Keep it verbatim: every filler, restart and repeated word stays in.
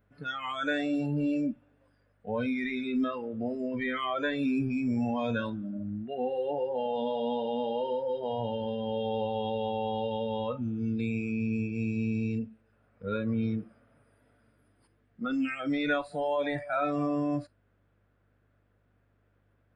عليهم غير المغضوب عليهم ولا الضالين آمين. من عمل صالحا